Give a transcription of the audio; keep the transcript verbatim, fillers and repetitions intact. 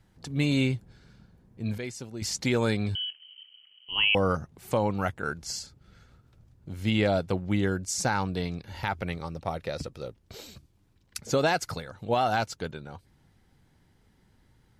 me invasively stealing or phone records via the weird sounding happening on the podcast episode. So that's clear. Well, that's good to know.